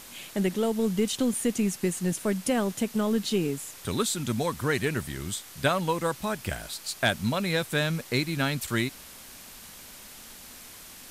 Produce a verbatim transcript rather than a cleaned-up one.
and the Global Digital Cities business for Dell Technologies. To listen to more great interviews, download our podcasts at Money F M eighty-nine point three.